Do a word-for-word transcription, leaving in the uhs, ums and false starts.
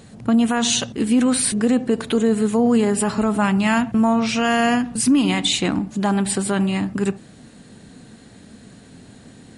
ponieważ wirus grypy, który wywołuje zachorowania, może zmieniać się w danym sezonie grypy.